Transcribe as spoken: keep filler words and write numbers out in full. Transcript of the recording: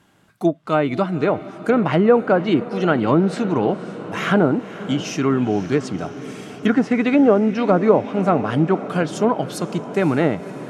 국가이기도 한데요. 그런 말년까지 꾸준한 연습으로 많은 이슈를 모으기도 했습니다. 이렇게 세계적인 연주가도요, 항상 만족할 수는 없었기 때문에